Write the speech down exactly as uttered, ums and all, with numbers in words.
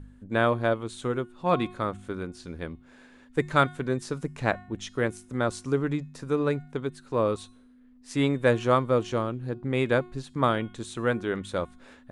now have a sort of haughty confidence in him, the confidence of the cat which grants the mouse liberty to the length of its claws. Seeing that Jean Valjean had made up his mind to surrender himself,